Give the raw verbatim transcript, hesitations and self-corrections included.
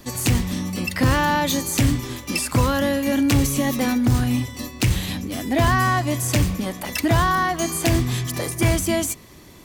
Мне кажется, не скоро вернусь я домой. Мне нравится, мне так нравится, что здесь есть